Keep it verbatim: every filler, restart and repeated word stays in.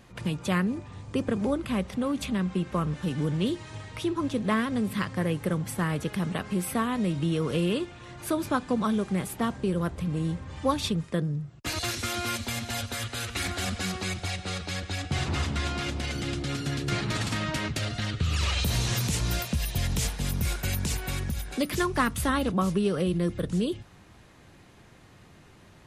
ngày chắnตีประบุนขายธนูชนำปีปอนเผยบุญนี้พิมพงจุดด้าหนึ่งฉากกระไรกรมทรายจะคำรับพิซซ่าใน บี โอ เอ ส่งสวากรมอลกเนสตาปีรวัตเทนีวอชิงตันในขนมกาบทรายระบอบ บี โอ เอ ในปรึกนี้